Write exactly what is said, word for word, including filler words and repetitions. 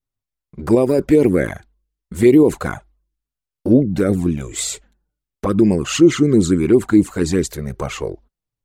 Глава первая. Веревка. «Удавлюсь», — подумал Шишин и за веревкой в хозяйственный пошел.